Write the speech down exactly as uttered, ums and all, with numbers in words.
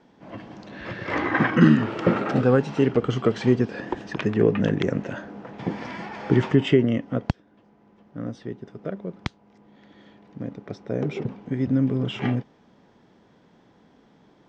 Давайте теперь покажу, как светит светодиодная лента. При включении от... она светит вот так вот. Мы это поставим, чтобы видно было, что мы...